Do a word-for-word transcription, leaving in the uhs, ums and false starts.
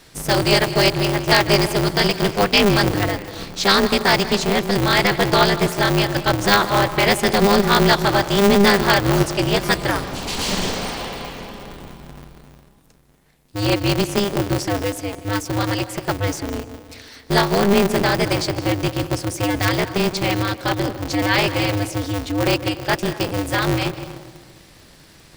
Saudi अरब Kuwait में हथियार देने से मुतालिक रिपोर्टें मंद शाम के तारीखी शहर अल-मायरा पर दौलत इस्लामिया का कब्जा और पैरासिटामोल हामला खवातीन में नरहर रूज के लिए खतरा। ये बीबीसी उर्दू सर्विस है। मासूमा मलिक से खबरें सुनिए। लाहौर में इंसदाद दहशतगर्दी की खुसूसी अदालत ने छह माह कबल जलाए गए मसीही जोड़े के कत्ल के इल्जाम में